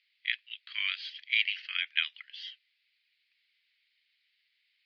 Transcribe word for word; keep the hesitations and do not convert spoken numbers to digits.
It will cost eighty-five dollars.